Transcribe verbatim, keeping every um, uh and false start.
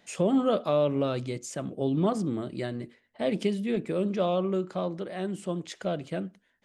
Sonra ağırlığa geçsem olmaz mı? Yani herkes diyor ki önce ağırlığı kaldır, en son çıkarken